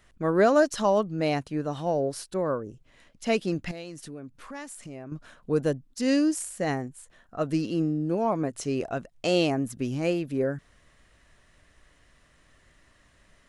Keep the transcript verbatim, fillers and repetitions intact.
Marilla told Matthew the whole story, taking pains to impress him with a due sense of the enormity of Anne's behavior.